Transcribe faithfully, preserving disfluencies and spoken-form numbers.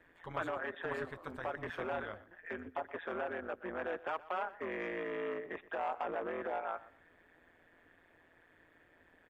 ¿Cómo, bueno, se, cómo se gesta esta parque solar, el parque solar en la primera etapa eh, está a la vera